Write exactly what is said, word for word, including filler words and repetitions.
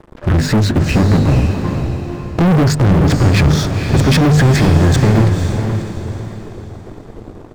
and it seems a few more. All this time is precious, especially since he has been